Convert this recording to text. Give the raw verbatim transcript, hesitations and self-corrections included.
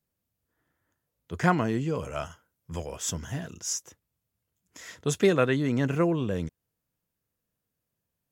Då kan man ju göra vad som helst. Då spelar det ju ingen roll längre